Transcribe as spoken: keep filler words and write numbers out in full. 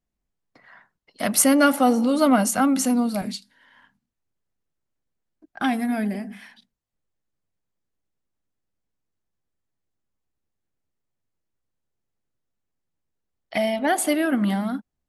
Ya bir sene daha fazla uzamazsan bir sene uzar. Aynen öyle. Ee, ben seviyorum ya.